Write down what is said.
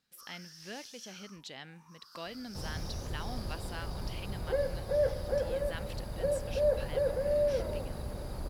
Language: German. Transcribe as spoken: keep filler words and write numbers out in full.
Ein wirklicher Hidden Gem mit goldenem Sand, blauem Wasser und Hängematten, die sanft im Wind zwischen Palmen schwingen.